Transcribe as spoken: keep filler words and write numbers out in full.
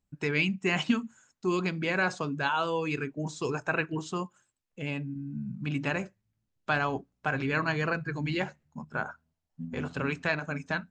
veinte años tuvo que enviar a soldados y recursos, gastar recursos en militares para, para librar una guerra, entre comillas, contra eh, los terroristas en Afganistán.